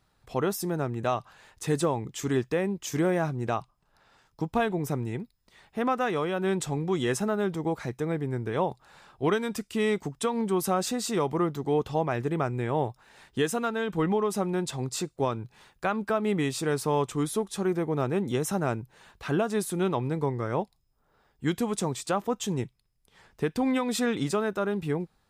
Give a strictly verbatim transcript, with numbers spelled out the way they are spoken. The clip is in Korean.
버렸으면 합니다. 재정 줄일 땐 줄여야 합니다. 구팔공삼 님, 해마다 여야는 정부 예산안을 두고 갈등을 빚는데요. 올해는 특히 국정조사 실시 여부를 두고 더 말들이 많네요. 예산안을 볼모로 삼는 정치권, 깜깜이 밀실에서 졸속 처리되고 나는 예산안, 달라질 수는 없는 건가요? 유튜브 청취자 포추님, 대통령실 이전에 따른 비용